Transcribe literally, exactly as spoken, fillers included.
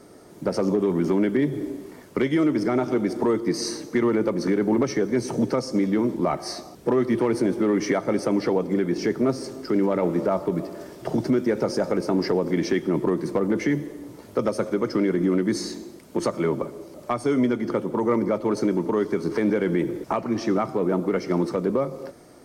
და საზოგადოებრივი ზონები რეგიონების განახლების პროექტის პირველ ეტაპის ღირებულება შეადგენს ხუთას მილიონ ლარს. პროექტი ითვალისწინებს პირველ რიგში ახალი სამუშაო ადგილების შექმნას, ჩვენი ვარაუდით დაახლოებით თხუთმეტი ათასი ახალი სამუშაო ადგილი შეიქმნება პროექტის პარალელში და დასაქმდება ჩვენი რეგიონების მოსახლეობა. ასევე მინდა გითხრათ, რომ პროგრამით გათვალისწინებულ პროექტებზე ტენდერები აპრილში ახლავე ამ კვირაში გამოცხადება.